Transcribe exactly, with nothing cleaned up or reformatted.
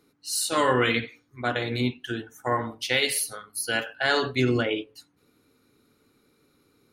Sorry, but I need to inform Jason that I'll be late.